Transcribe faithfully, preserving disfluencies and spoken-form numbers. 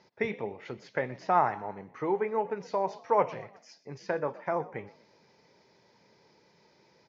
People should spend time on improving open source projects instead of helping